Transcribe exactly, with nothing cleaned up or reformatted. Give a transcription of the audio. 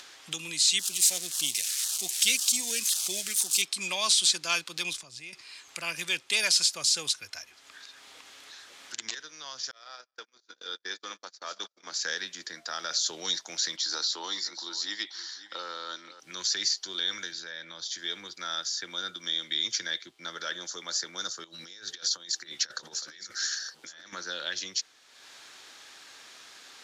do município de Farroupilha. O que que o ente público, o que que nós, sociedade, podemos fazer para reverter essa situação, secretário? Primeiro, nós já estamos, desde o ano passado, com uma série de tentar ações, conscientizações, inclusive, uh, não sei se tu lembras, é, nós tivemos na Semana do Meio Ambiente, né, que na verdade não foi uma semana, foi um mês de ações que a gente acabou fazendo, né, mas a, a gente